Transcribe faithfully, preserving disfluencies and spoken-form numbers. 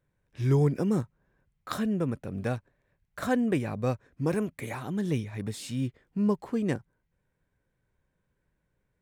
ꯂꯣꯟ ꯑꯃ ꯈꯟꯕ ꯃꯇꯝꯗ ꯈꯟꯕ ꯌꯥꯕ ꯃꯔꯝ ꯀꯌꯥ ꯑꯃ ꯂꯩ ꯍꯥꯏꯕꯁꯤ ꯃꯈꯣꯏꯅ